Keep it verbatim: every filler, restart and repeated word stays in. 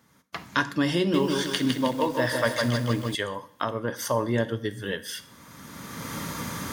Ac mae hyn wrth cyn i bobl ddechrau canolbwyntio ar yr etholiad o ddifrif.